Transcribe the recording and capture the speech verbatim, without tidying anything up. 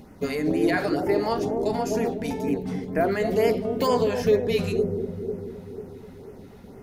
Hoy en día conocemos como Sweep Picking. Realmente todo es Sweep Picking.